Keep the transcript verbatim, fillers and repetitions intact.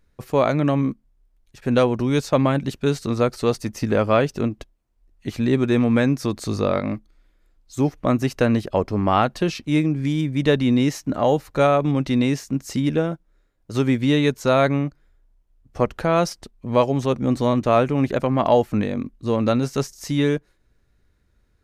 Vorangenommen, ich bin da, wo du jetzt vermeintlich bist und sagst, du hast die Ziele erreicht und ich lebe den Moment sozusagen. Sucht man sich dann nicht automatisch irgendwie wieder die nächsten Aufgaben und die nächsten Ziele? So wie wir jetzt sagen, Podcast, warum sollten wir unsere Unterhaltung nicht einfach mal aufnehmen? So, und dann ist das Ziel,